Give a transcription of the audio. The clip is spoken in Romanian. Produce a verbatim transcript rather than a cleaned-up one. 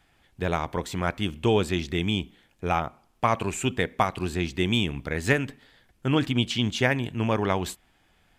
De la aproximativ douăzeci de mii la patru sute patruzeci de mii în prezent, în ultimii cinci ani numărul